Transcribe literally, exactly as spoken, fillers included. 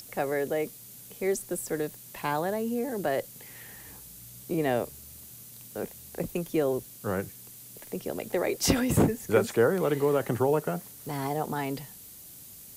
covered. Like, here's the sort of palette I hear, but, you know, I think you'll right. I think you'll make the right choices. Is that scary, letting go of that control like that? Nah, I don't mind.